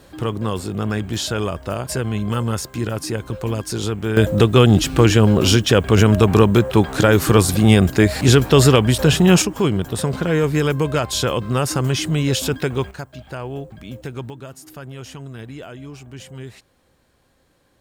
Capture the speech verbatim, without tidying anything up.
prognozy na najbliższe lata. Chcemy i mamy aspiracje jako Polacy, żeby dogonić poziom życia, poziom dobrobytu krajów rozwiniętych i żeby to zrobić, to się nie oszukujmy. To są kraje o wiele bogatsze od nas, a myśmy jeszcze tego kapitału i tego bogactwa nie osiągnęli, a już byśmy